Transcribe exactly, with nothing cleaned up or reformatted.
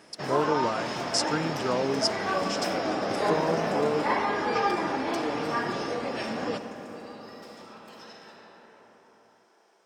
Mortal life, extremes are always managed. The farm world...